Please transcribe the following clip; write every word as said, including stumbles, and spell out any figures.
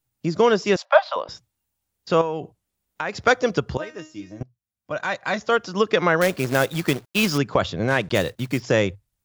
he's going to see a specialist. So I expect him to play this season, but I, I start to look at my rankings. Now, you can easily question, and I get it. You could say,